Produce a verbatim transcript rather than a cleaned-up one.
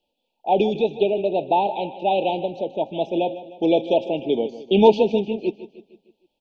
Or do you just get under the bar and try random sets of muscle-up, pull-ups or front levers? Emotional thinking is